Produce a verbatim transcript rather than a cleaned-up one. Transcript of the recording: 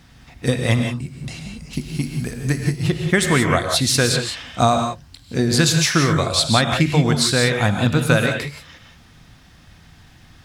And he, he, he, here's what he writes. He says, uh, is this true of us? My people would say, I'm empathetic,